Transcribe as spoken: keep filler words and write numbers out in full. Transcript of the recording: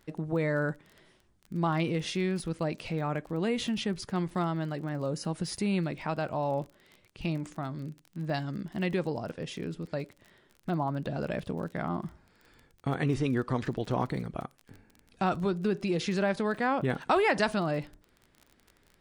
like where my issues with like chaotic relationships come from and like my low self-esteem, like how that all came from them. And I do have a lot of issues with like my mom and dad that I have to work out. Uh, anything you're comfortable talking about? Uh, with, with the issues that I have to work out? Yeah. Oh yeah, definitely.